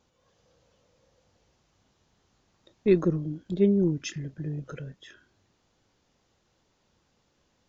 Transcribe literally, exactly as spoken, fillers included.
игру я не очень люблю играть